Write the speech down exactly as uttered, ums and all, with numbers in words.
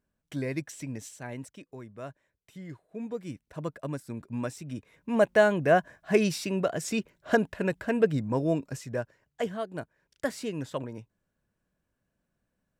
ꯀ꯭ꯂꯦꯔꯤꯛꯁꯤꯡꯅ ꯁꯥꯏꯟꯁꯀꯤ ꯑꯣꯏꯕ ꯊꯤ-ꯍꯨꯝꯕꯒꯤ ꯊꯕꯛ ꯑꯃꯁꯨꯡ ꯃꯁꯤꯒꯤ ꯃꯇꯥꯡꯗ ꯍꯩꯁꯤꯡꯕ ꯑꯁꯤ ꯍꯟꯊꯅ ꯈꯟꯕꯒꯤ ꯃꯋꯣꯡ ꯑꯁꯤꯗ ꯑꯩꯍꯥꯛꯅ ꯇꯁꯦꯡꯅ ꯁꯥꯎꯅꯤꯡꯉꯤ ꯫